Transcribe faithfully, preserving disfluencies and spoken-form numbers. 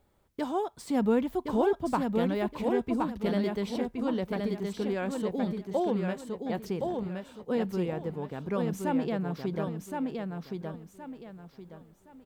Jaha, så jag började få koll på backen och jag kröp ihop till en liten köttbulle för att det inte skulle göra så ont om jag trillade. Och jag började våga bromsa med ena skidan.